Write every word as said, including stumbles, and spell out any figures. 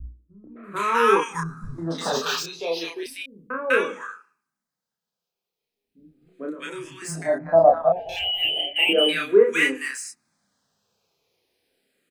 When the Holy Spirit comes upon you, be a witness